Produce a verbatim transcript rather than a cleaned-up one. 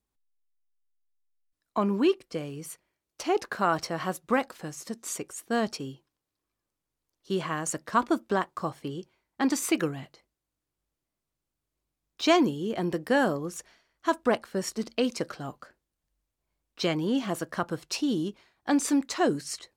On weekdays, Ted Carter has breakfast at six thirty. He has a cup of black coffee and a cigarette. Jenny and the girls have breakfast at eight o'clock. Jenny has a cup of tea and some toast